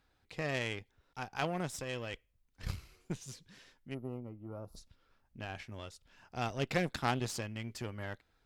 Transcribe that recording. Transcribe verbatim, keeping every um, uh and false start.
Okay, I, I want to say, like, this is me being a U S nationalist, uh, like kind of condescending to America.